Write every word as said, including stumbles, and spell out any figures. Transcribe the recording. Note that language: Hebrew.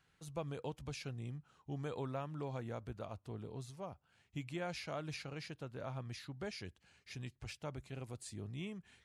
במאות בשנים, ומעולם לא היה בדעתו לעוזבה. הגיעה השעה לשרש את הדעה המשובשת, שנתפשטה בקרב הציוניים,